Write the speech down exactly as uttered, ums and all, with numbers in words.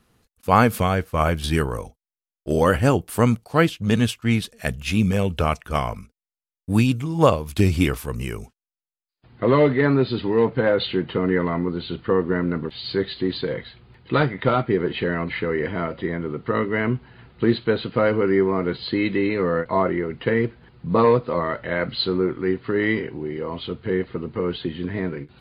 five five five zero or help from Christ Ministries at gmail dot com. We'd love to hear from you. Hello again, this is World Pastor Tony Alamo. This is program number sixty-six. If you'd like a copy of it, Sharon will show you how at the end of the program. Please specify whether you want a C D or audio tape. Both are absolutely free. We also pay for the postage and handling.